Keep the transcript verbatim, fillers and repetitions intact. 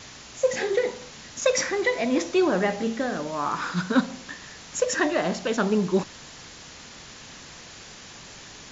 six hundred six hundred and it's still a replica. !wah! six hundred I expect something gold